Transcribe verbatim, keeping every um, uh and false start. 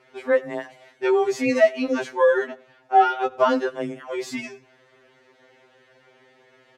is written in. That when we see that English word uh, abundantly, and we see